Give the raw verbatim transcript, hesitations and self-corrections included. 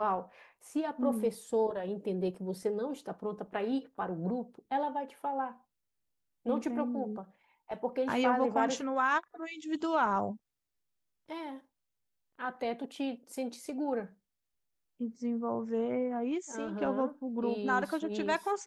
se a professora entender que você não está pronta para ir para o grupo, ela vai te falar. Não te Entendi. preocupa. É porque eles Aí eu vou fazem vários... continuar no individual É, até tu te sentir segura. e desenvolver. Aí sim que eu vou Aham, pro grupo. Na hora que eu isso, já tiver isso.